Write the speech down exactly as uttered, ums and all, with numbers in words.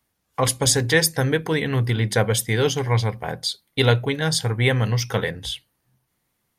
Els passatgers també podien utilitzar vestidors o reservats, i la cuina servia menús calents.